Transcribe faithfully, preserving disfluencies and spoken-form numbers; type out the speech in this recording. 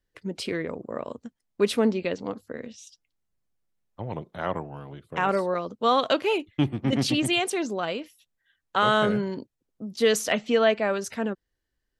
material world. Which one do you guys want first? I want an outer worldly first. Outer world. Well, okay. The cheesy answer is life. Um, okay. Just I feel like I was kind of